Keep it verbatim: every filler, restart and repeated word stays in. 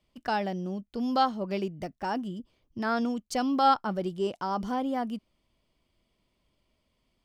ಕಾಳನ್ನು ತುಂಬಾ ಹೊಗಳಿದ್ದಕ್ಕಾಗಿ ನಾನು ಚಂಬಾ ಅವರಿಗೆ ಆಭಾರಿಯಾಗಿ